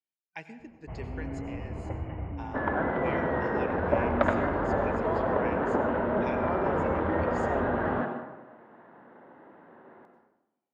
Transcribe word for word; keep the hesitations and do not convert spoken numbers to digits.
I think that the difference is um, where a lot of my siblings, cousins, friends, and uncles, and everybody, so